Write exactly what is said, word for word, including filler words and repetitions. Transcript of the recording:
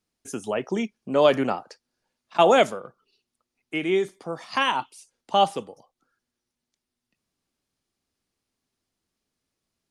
this is likely? No, I do not. However, it is perhaps possible.